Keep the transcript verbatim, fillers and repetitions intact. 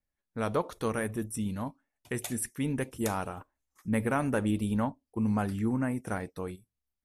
La doktoredzino estis kvindekjara, negranda virino kun maljunaj trajtoj.